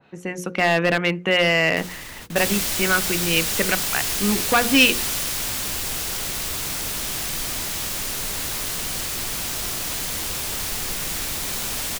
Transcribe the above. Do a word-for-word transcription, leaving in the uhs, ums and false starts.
Nel senso che è veramente bravissima, quindi sembra eh, mhmm, quasi